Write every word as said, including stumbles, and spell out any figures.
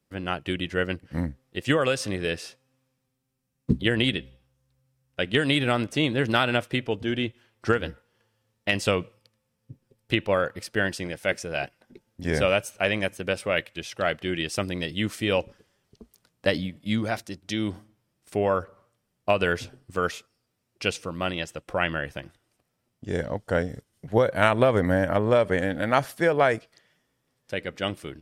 not duty-driven. Mm. If you are listening to this, you're needed. Like, you're needed on the team. There's not enough people duty-driven. And so people are experiencing the effects of that. Yeah. So that's, I think that's the best way I could describe duty, is something that you feel that you, you have to do for others versus just for money as the primary thing. Yeah, okay. What? And I love it, man. I love it. And, and I feel like... Take up junk food.